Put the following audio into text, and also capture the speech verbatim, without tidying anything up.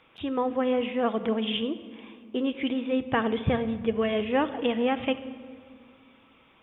Bâtiment voyageurs d'origine, inutilisé par le service des voyageurs et réaffecté.